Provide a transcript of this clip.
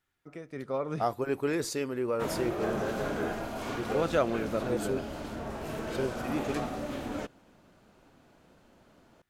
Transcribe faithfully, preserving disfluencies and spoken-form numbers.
Che ti ricordi? Ah, quelli, quelli sì, mi ricordo, sì, quelli. Come facciamo a ritardi? Sì, sì, sì,